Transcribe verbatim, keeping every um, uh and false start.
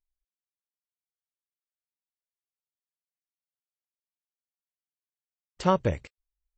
Topic: